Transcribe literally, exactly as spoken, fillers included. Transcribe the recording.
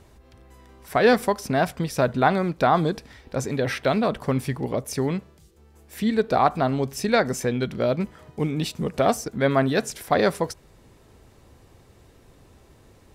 Firefox nervt mich seit langem damit, dass in der Standardkonfiguration viele Daten an Mozilla gesendet werden und nicht nur das, wenn man jetzt Firefox